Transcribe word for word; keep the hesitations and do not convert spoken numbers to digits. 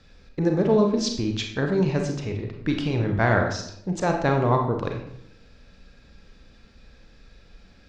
In the middle of his speech, Irving hesitated, became embarrassed, and sat down awkwardly.